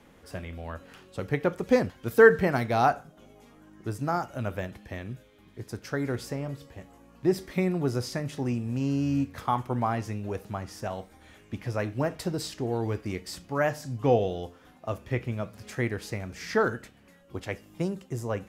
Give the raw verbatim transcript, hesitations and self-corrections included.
anymore. So I picked up the pin. The third pin I got was not an event pin. It's a Trader Sam's pin. This pin was essentially me compromising with myself because I went to the store with the express goal of picking up the Trader Sam's shirt, which I think is like